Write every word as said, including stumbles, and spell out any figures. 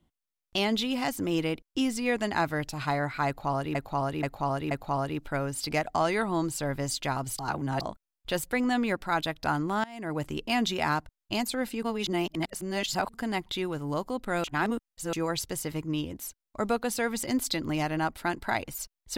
Angie has made it easier than ever to hire high-quality, high-quality, high-quality, high-quality pros to get all your home service jobs done. Just bring them your project online or with the Angie app, answer a few questions, and they'll connect you with local pros to your specific needs, or book a service instantly at an upfront price. So